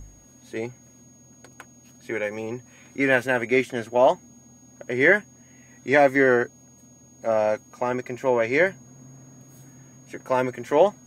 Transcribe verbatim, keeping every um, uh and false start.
See? See what I mean? Even has navigation as well. Right here. You have your uh, climate control right here. It's your climate control.